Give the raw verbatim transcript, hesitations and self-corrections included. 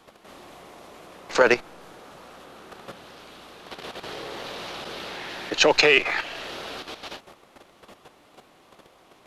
Freddie? It's okay.